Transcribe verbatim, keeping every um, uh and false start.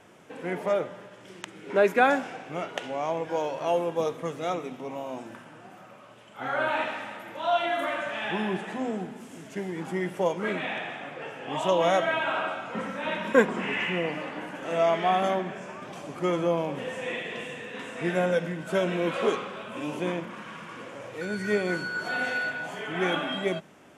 Three, four. Nice guy? Not, well, I don't know about, I don't know about his personality, but, um... All right, follow your right hand. We was cool until, we, until he fought me. We saw what happened. You know, and I admire him because, um... he don't let people tell him no quit. You know what I'm saying? In this game, you get... You get